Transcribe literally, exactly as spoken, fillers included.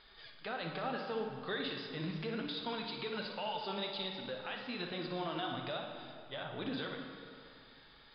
God, and God is so gracious, and He's given him so many, given us all so many chances that I see the things going on now. I'm like, God, yeah, we deserve it.